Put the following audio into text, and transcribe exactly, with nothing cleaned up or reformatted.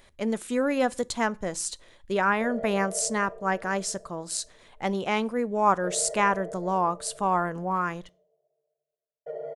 In the fury of the tempest, the iron bands snapped like icicles, and the angry waters scattered the logs far and wide.